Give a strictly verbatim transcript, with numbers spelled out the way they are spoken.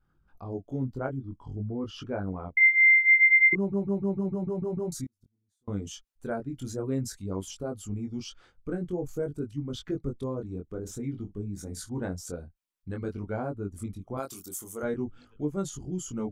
Ao contrário do que rumores chegaram a terá dito Zelensky aos Estados Unidos perante a oferta de uma escapatória para sair do país em segurança. Na madrugada de vinte e quatro de fevereiro, o avanço russo na